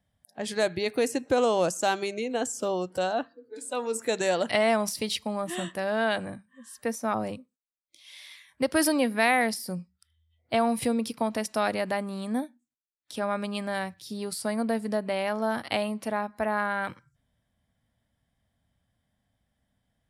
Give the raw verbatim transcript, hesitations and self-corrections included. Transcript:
A Júlia B é conhecida pelo Essa Menina Solta. Essa música dela. É, uns feat com Luan Santana. Esse pessoal aí. Depois, O Universo é um filme que conta a história da Nina, que é uma menina que o sonho da vida dela é entrar pra...